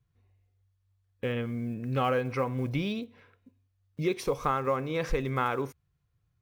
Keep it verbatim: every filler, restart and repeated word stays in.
نارندرا مودی یک سخنرانی خیلی معروف